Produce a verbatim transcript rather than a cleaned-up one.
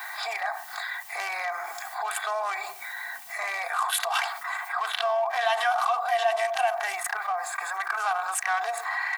gira, eh, justo hoy, eh, justo hoy, justo el año, el año entrante, disculpa, es que se me cruzaron los cables,